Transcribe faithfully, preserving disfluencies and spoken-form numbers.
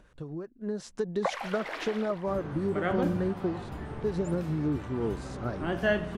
To witness the destruction of our beautiful Naples is an unusual sight.